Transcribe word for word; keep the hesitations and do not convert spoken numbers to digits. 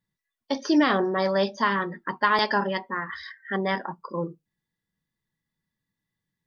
Y tu mewn mae le tân a dau agoriad bach, hannerogrwn.